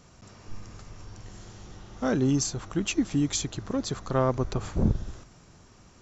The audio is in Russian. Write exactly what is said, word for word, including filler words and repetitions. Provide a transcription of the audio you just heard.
алиса включи фиксики против кработов